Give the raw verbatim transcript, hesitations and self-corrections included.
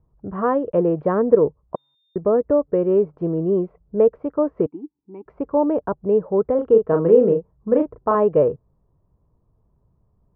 भाई Alejandro Alberto Perez जिमेनीज Mexico city, Mexico में अपने होटल के कमरे में मृत पाए गए।